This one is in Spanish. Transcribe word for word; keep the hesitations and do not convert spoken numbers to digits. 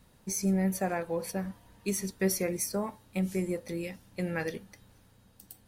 Medicina en Zaragoza y se especializó en Pediatría en Madrid.